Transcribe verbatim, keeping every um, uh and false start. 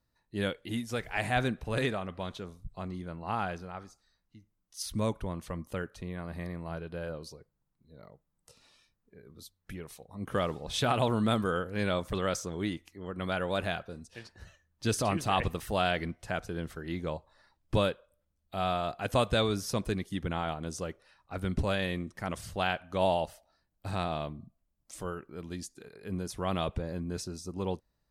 You know, he's like, I haven't played on a bunch of uneven lies, and obviously he smoked one from thirteen on the hanging lie today. That was like, you know, it was beautiful, incredible shot. I'll remember, you know, for the rest of the week, no matter what happens. Just on top of the flag and tapped it in for eagle. But uh, I thought that was something to keep an eye on. Is like I've been playing kind of flat golf um, for at least in this run up, and this is a little